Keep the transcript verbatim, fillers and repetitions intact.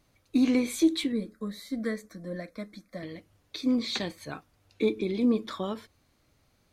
Il est situé au sud-est de la capitale Kinshasa et est limitrophe